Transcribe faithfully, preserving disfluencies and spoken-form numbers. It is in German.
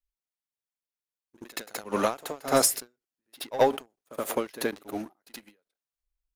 Mit der Tabulator-Taste wird die Autovervollständigung aktiviert.